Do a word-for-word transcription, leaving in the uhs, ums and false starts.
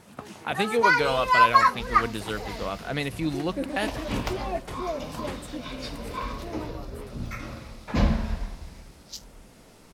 I think it would go up, but I don't think it would deserve to go up. I mean, if you look at...